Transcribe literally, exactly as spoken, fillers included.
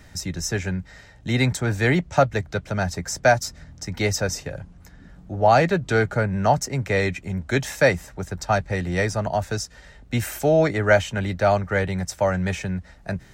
decision, leading to a very public diplomatic spat to get us here. Why did Durko not engage in good faith with the Taipei Liaison Office before irrationally downgrading its foreign mission and